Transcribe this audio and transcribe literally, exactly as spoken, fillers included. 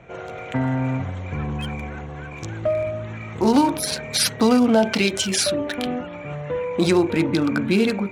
Луц всплыл на третьи сутки. Его прибило к берегу